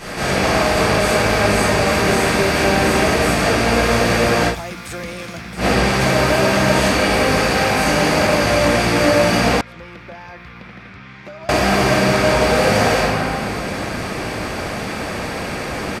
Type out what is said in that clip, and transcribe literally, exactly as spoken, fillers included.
Pipe dream. Smooth back.